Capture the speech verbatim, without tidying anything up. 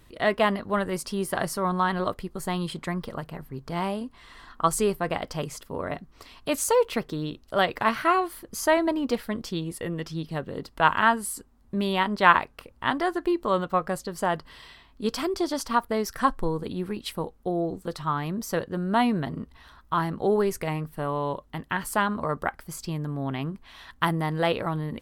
Again, one of those teas that I saw online, a lot of people saying you should drink it like every day. I'll see if I get a taste for it. It's so tricky. Like, I have so many different teas in the tea cupboard, but as me and Jack and other people on the podcast have said, you tend to just have those couple that you reach for all the time. So at the moment, I'm always going for an Assam or a breakfast tea in the morning. And then later on in the